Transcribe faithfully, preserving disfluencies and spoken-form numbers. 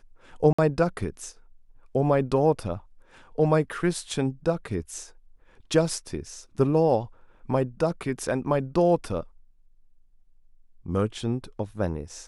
or my ducats, or my daughter, or my Christian ducats, justice, the law, my ducats and my daughter. Merchant of Venice.